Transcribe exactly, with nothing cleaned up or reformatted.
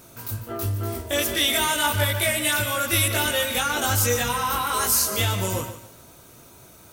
Espigada, pequeña, gordita, delgada serás, mi amor.